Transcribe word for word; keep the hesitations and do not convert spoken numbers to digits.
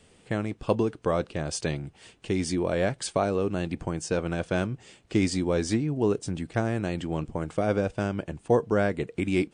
County Public Broadcasting, K Z Y X, Philo ninety point seven F M, K Z Y Z, Willits and Ukiah ninety-one point five F M, and Fort Bragg at eighty-eight